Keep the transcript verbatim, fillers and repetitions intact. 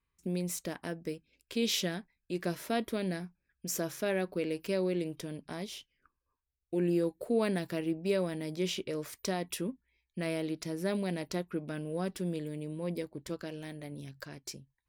Westminster Abbey, kisha ikafuatwa na msafara kuelekea Wellington Arch uliokuwa na karibia wanajeshi elfu tatu na yalitazamwa na takriban watu milioni moja kutoka London ya kati.